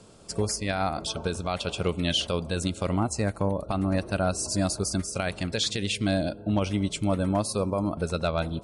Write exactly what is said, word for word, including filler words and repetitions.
Dyskusja, żeby zwalczać również tą dezinformację, jaką panuje teraz w związku z tym strajkiem. Też chcieliśmy umożliwić młodym osobom, by zadawali